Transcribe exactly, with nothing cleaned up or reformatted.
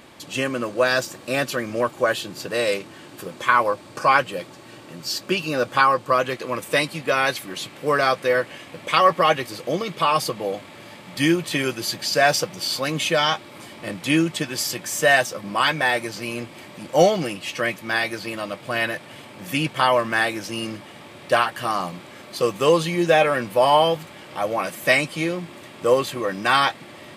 Jim in the West, answering more questions today for the Power Project. And speaking of the Power Project, I want to thank you guys for your support out there. The Power Project is only possible due to the success of the Slingshot and due to the success of my magazine, the only strength magazine on the planet, the power magazine dot com. So those of you that are involved, I want to thank you. Those who are not,